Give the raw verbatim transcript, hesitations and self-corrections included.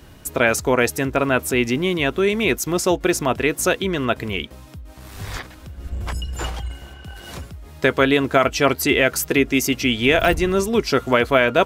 Острая скорость интернет-соединения, то имеет смысл присмотреться именно к ней. ти пи-Link Archer ти экс три тысячи и один из лучших Wi-Fi адаптеров